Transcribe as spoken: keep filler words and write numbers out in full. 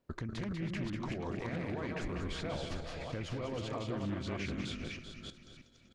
Continue to record and write for herself, as well as other musicians.